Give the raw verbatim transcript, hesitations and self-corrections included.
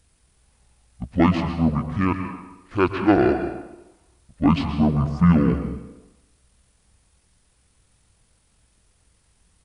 The places where we can't catch up, the places where we feel